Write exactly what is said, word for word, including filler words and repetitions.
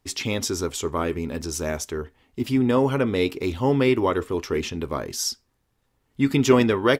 chances of surviving a disaster if you know how to make a homemade water filtration device. You can join the Rec